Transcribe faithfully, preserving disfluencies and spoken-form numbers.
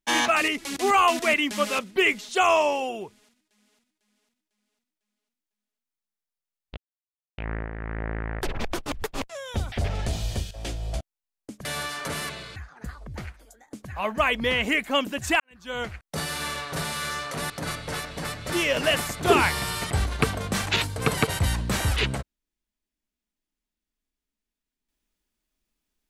Everybody, we're all waiting for the big show! All right, man, here comes the challenger. Yeah, let's start.